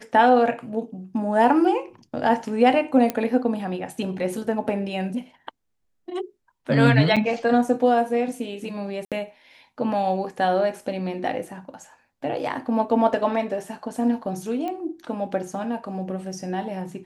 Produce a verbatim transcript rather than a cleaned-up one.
gustado re- mu- mudarme a estudiar con el colegio con mis amigas, siempre, eso lo tengo pendiente. Pero bueno, ya Ujú. que esto no se puede hacer, sí, sí me hubiese como gustado experimentar esas cosas. Pero ya, como, como te comento, esas cosas nos construyen como personas, como profesionales, así